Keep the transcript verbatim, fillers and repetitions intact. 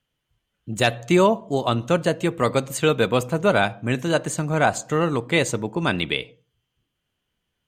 ଜାତୀୟ ଓ ଅନ୍ତର୍ଜାତୀୟ ପ୍ରଗତିଶୀଳ ବ୍ୟବସ୍ଥା ଦ୍ୱାରା ମିଳିତ ଜାତିସଂଘ ରାଷ୍ଟ୍ରର ଲୋକେ ଏସବୁକୁ ମାନିବେ ।